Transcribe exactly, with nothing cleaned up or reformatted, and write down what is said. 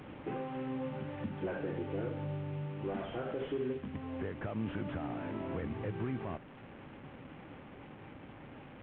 There comes a time when every father